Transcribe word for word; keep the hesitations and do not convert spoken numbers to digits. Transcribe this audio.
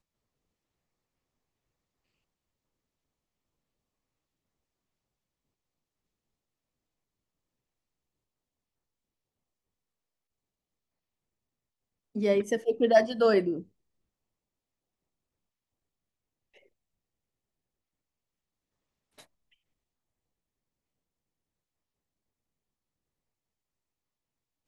E aí você foi cuidar de doido.